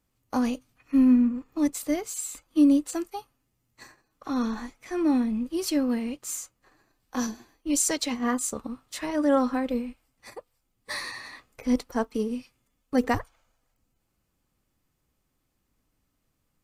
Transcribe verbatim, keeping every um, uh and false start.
Oh wait, hmm, what's this? You need something? Aw, oh, come on, use your words. Ah, oh, you're such a hassle. Try a little harder. Good puppy. Like that?